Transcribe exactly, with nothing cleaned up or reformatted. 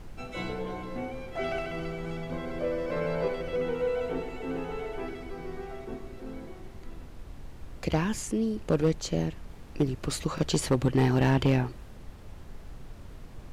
Krásný podvečer, milí posluchači Svobodného rádia.